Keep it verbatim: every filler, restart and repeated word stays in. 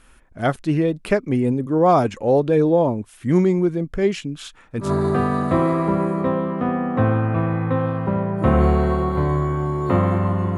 After he had kept me in the garage all day long, fuming with impatience and